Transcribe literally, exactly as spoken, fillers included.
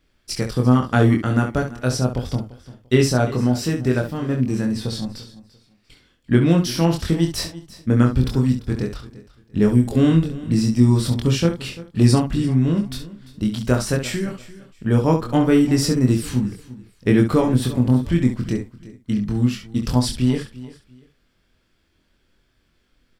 quatre-vingts a eu un impact assez important. Et ça a commencé dès la fin même des années soixante. Le monde change très vite, même un peu trop vite peut-être. Les rues grondent, les idéaux s'entrechoquent, les amplis montent, les guitares saturent, le rock envahit les scènes et les foules. Et le corps ne se contente plus d'écouter. Il bouge, il transpire.